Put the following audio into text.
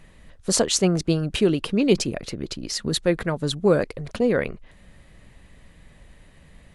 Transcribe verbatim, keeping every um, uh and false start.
for such things being purely community activities were spoken of as work and clearing.